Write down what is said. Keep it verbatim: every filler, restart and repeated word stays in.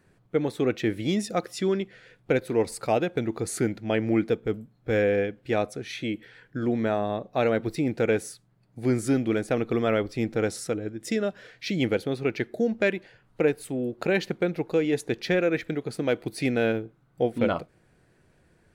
Pe măsură ce vinzi acțiuni, prețul lor scade pentru că sunt mai multe pe, pe piață și lumea are mai puțin interes vânzându-le, înseamnă că lumea are mai puțin interes să le dețină și invers. Pe măsură ce cumperi, prețul crește pentru că este cerere și pentru că sunt mai puține oferte. Da.